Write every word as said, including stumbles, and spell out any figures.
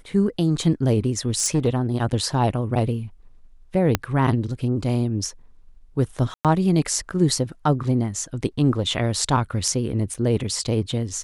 Two ancient ladies were seated on the other side already, very grand-looking dames, with the haughty and exclusive ugliness of the English aristocracy in its later stages.